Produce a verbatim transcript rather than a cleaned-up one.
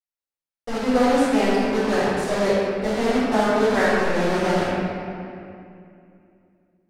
Everybody stand to the ground so that the fan fell to the ground for the